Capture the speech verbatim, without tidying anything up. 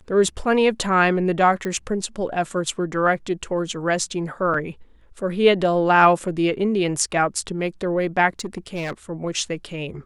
There was plenty of time, and the doctor's principal efforts were directed towards arresting Hurry, for he had to allow for the Indian scouts to make their way back to the camp from which they came.